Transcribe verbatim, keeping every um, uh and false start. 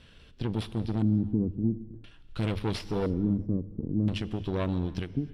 Trebuie să continuăm un proiect care a fost lansat la începutul anului trecut.